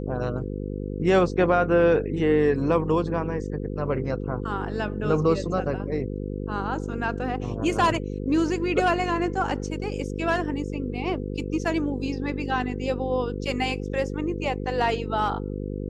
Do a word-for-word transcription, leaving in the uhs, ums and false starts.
हाँ, ये उसके बाद ये लव डोज गाना इसका कितना बढ़िया था। हाँ, लव डोज लव भी डोज सुना अच्छा था था। कहीं? हाँ, सुना तो है। ये हाँ। सारे म्यूजिक वीडियो वाले गाने तो अच्छे थे। इसके बाद हनी सिंह ने कितनी सारी मूवीज में भी गाने दिए। वो चेन्नई एक्सप्रेस में नहीं दिया तलाइवा,